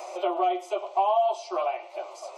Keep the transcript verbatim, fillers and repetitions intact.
for the rights of all Sri Lankans.